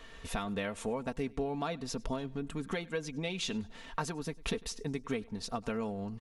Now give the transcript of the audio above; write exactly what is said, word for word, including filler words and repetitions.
I found, therefore, that they bore my disappointment with great resignation, as it was eclipsed in the greatness of their own.